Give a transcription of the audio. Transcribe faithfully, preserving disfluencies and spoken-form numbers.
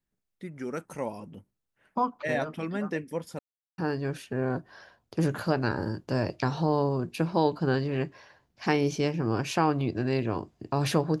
Ti giuro, è croato. OK È OK，attualmente in forza. 看就是就是柯南，对，然后之后可能就是看一些什么少女的那种，然后守护